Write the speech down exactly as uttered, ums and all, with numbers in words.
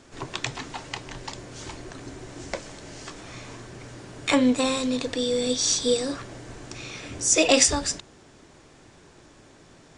And then it'll be right here. So Xbox